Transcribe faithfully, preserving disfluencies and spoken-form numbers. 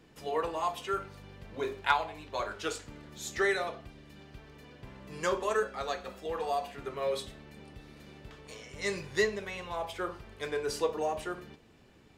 Florida lobster without any butter, just straight up, no butter. I like the Florida lobster the most, and then the Maine lobster, and then the slipper lobster.